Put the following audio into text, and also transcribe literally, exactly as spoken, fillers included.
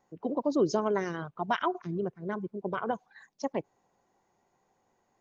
cũng có có rủi ro là có bão, à nhưng mà tháng năm thì không có bão đâu, chắc phải